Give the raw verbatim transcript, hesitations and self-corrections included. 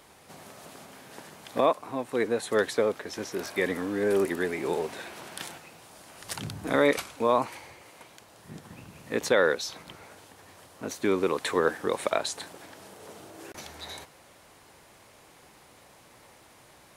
Well, hopefully this works out because this is getting really, really old. Alright, well, it's ours. Let's do a little tour real fast.